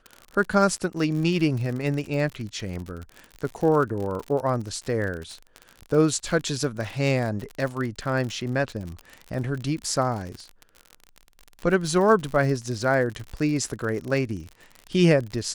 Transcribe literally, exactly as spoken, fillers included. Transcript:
or constantly meeting him in the antechamber, the corridor, or on the stairs. Those touches of the hand every time she met him, and her deep sighs. But absorbed by his desire to please the great lady, he had dis-